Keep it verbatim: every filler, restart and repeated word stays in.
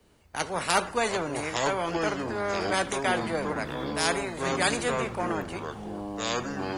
आपको हाफ कह जाऊनी अंतर्घाती कार्य एगुड़ा तारी जानी कौन अच्छी